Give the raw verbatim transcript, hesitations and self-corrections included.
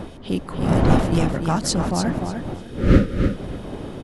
He could if he ever got so far.